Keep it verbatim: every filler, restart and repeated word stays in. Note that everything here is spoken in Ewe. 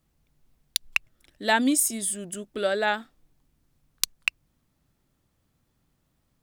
Le ami si zu dukplɔla.